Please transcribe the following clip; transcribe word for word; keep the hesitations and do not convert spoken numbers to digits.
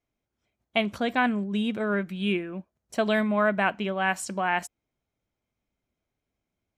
and click on Leave a Review to learn more about the Elastoblast.